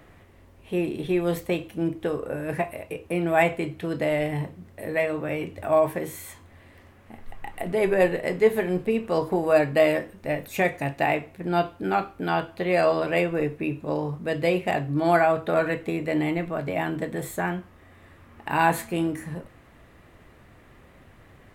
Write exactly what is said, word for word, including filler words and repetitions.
he he was taken to uh, invited to the railway office. They were different people who were the, the Cheka type, not not not real railway people, but they had more authority than anybody under the sun, asking